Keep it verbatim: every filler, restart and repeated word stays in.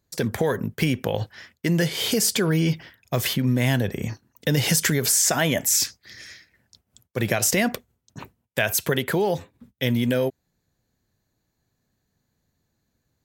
important people in the history of humanity, in the history of science. But he got a stamp. That's pretty cool. And you know,